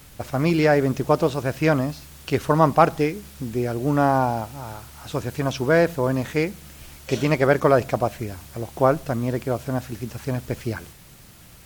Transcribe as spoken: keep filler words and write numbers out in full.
La familia, hay veinticuatro asociaciones que forman parte de alguna asociación a su vez, O N G, que tiene que ver con la discapacidad, a los cuales también le quiero hacer una felicitación especial.